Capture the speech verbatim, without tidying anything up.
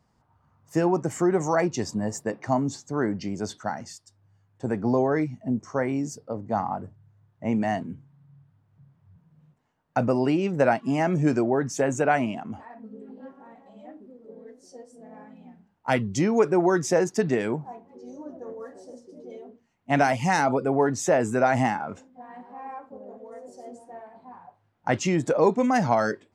filled with the fruit of righteousness that comes through Jesus Christ, to the glory and praise of God. Amen. I believe that I am who the Word says that I am. I believe I am who the Word says that I am. I do what the Word says to do. I do what the Word says to do. And I have what the Word says that I have. And I have what the Word says that I have. I choose to open my heart